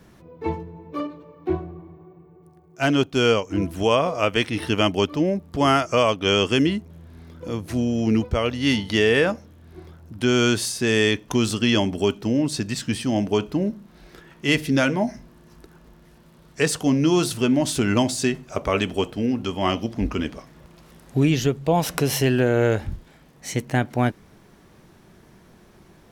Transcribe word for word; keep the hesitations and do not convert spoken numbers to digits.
Un auteur, une voix, avec écrivain breton point org. Rémi, vous nous parliez hier de ces causeries en breton, ces discussions en breton. Et finalement, est-ce qu'on ose vraiment se lancer à parler breton devant un groupe qu'on ne connaît pas ? Oui, je pense que c'est, le... c'est un point